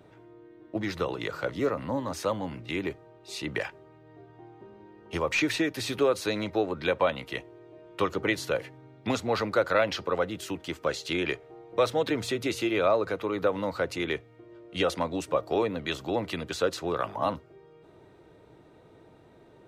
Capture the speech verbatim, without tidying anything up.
Убеждала я Хавьера, но на самом деле себя. И вообще вся эта ситуация не повод для паники. Только представь, мы сможем как раньше проводить сутки в постели, посмотрим все те сериалы, которые давно хотели. Я смогу спокойно, без гонки написать свой роман.